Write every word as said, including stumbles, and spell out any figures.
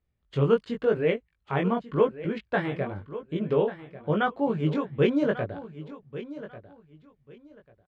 ᱪᱚᱞᱚᱛ ᱪᱤᱛᱟᱹᱨ ᱨᱮ ᱟᱭᱢᱟ ᱯᱞᱚᱴ ᱴᱩᱭᱤᱥᱴ ᱛᱟᱦᱮᱸ ᱠᱟᱱᱟ, ᱤᱧ ᱫᱚ ᱚᱱᱟ ᱠᱚ ᱦᱤᱡᱩᱜ ᱵᱟᱹᱧ ᱧᱮᱞ ᱟᱠᱟᱫᱟ।